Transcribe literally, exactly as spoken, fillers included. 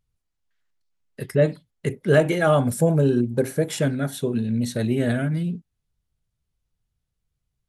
تلاقي تلاقي اه مفهوم البرفكشن نفسه، المثالية يعني.